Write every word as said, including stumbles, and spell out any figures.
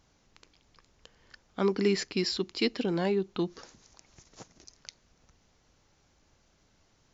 английские субтитры на ютуб